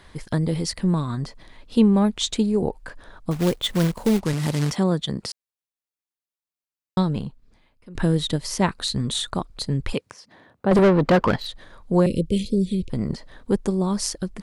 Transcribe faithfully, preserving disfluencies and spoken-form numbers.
with under his command, he marched to York, of which when Colgrin had intelligence, army, composed of Saxons, Scots, and Picts, by the river Douglas, where a battle happened, with the loss of the